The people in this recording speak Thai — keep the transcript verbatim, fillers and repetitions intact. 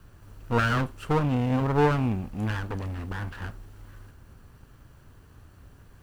แล้วช่วงนี้เรื่องงานเป็นยังไงบ้างครับ